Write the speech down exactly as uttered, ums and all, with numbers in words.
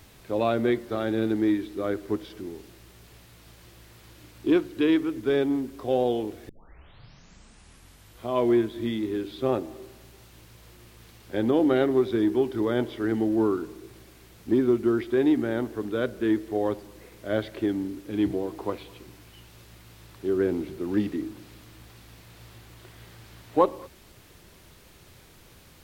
till I make thine enemies thy footstool. If David then called, how is he his son? And no man was able to answer him a word, neither durst any man from that day forth ask him any more questions. Here ends the reading. What